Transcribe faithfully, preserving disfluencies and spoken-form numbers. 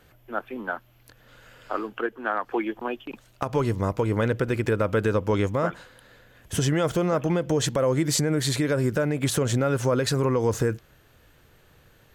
στην Αθήνα. Αλλά πρέπει να είναι απόγευμα εκεί. Απόγευμα, απόγευμα. Είναι πέντε και τριάντα πέντε το απόγευμα. Ναι. Στο σημείο αυτό να πούμε πως η παραγωγή της συνέντευξης, κύριε καθηγητά, ανήκει στον συνάδελφο Αλέξανδρο Λογοθέτη.